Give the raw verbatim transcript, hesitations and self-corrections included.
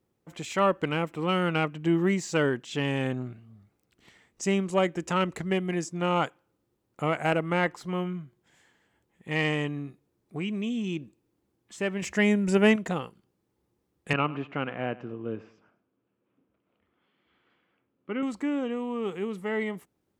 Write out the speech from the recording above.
have to sharpen, I have to learn, I have to do research, and it seems like the time commitment is not uh, at a maximum, and we need seven streams of income. And I'm just trying to add to the list. But it was good. It was, it was very informative.